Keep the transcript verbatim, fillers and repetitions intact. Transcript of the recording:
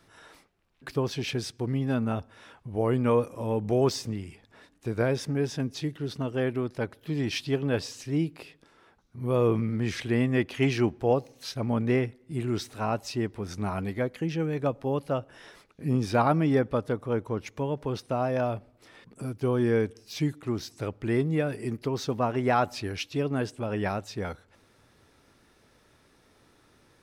Kdo se še spominja na vojno o Bosni? Tedaj sem jaz en ciklus naredil, tak tudi štirinajst slik v mišljenje križu pot, samo ne ilustracije poznanega križevega pota. In zame je pa tako rekoč prva postaja, to je ciklus trpljenja in to so variacije, štirinajst variacijah.